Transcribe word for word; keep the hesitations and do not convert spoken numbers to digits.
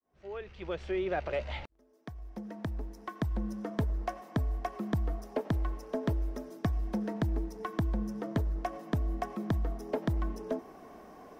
Foule qui va suivre après.